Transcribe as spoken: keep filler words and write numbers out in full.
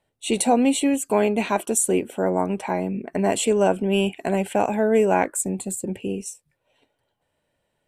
She told me she was going to have to sleep for a long time, and that she loved me, and I felt her relax into some peace.